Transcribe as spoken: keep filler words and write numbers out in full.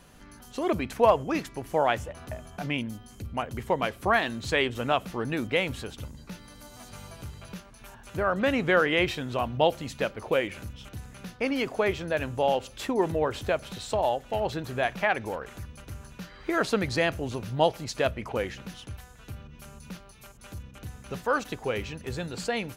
So it'll be twelve weeks before I, th I mean, my, before my friend saves enough for a new game system. There are many variations on multi-step equations. Any equation that involves two or more steps to solve falls into that category. Here are some examples of multi-step equations. The first equation is in the same